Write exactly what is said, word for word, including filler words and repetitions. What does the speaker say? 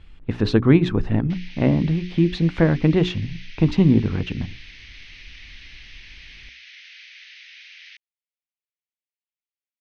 If this agrees with him, and he keeps in fair condition, continue the regimen.